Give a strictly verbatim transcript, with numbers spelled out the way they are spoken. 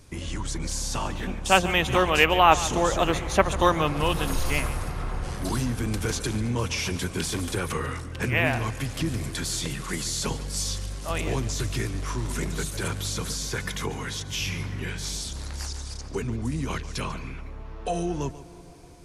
Using science. Besides the main story mode, they have a lot of story, other separate story mode modes in this game. We've invested much into this endeavor, and yeah. we are beginning to see results. Oh, yeah. Once again proving the depths of Sector's genius. When we are done, all of